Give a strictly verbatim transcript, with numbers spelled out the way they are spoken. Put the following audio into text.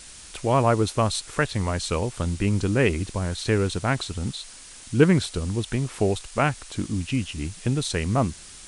While I was thus fretting myself and being delayed by a series of accidents, Livingstone was being forced back to Ujiji in the same month.